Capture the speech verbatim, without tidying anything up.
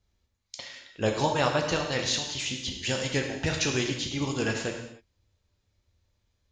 La grand-mère maternelle scientifique vient également perturber l'équilibre de la famille.